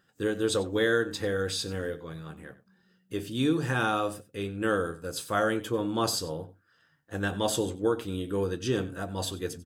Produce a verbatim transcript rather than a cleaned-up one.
There, there's a wear and tear scenario going on here. If you have a nerve that's firing to a muscle and that muscle's working, you go to the gym, that muscle gets